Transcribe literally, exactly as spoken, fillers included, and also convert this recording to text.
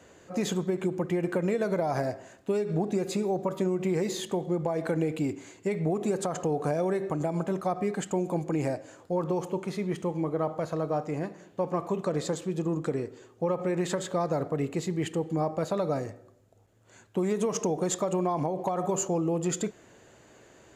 तीस रुपये के ऊपर ट्रेड करने लग रहा है, तो एक बहुत ही अच्छी अपॉर्चुनिटी है इस स्टॉक में बाई करने की। एक बहुत ही अच्छा स्टॉक है और एक फंडामेंटल काफ़ी एक स्ट्रॉन्ग कंपनी है। और दोस्तों किसी भी स्टॉक में अगर आप पैसा लगाते हैं तो अपना खुद का रिसर्च भी ज़रूर करें और अपने रिसर्च के आधार पर ही किसी भी स्टॉक में आप पैसा लगाएं। तो ये जो स्टॉक है इसका जो नाम है वो कार्गो सोल लॉजिस्टिक